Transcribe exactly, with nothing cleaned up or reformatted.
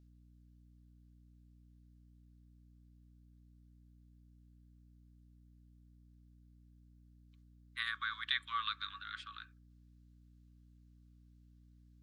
হ্যাঁ ভাই, ওইটাই করা লাগবে আমাদের আসলে।